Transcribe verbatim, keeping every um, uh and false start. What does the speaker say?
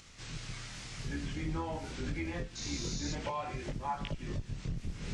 It is to be known that the living entity within the body is not killed.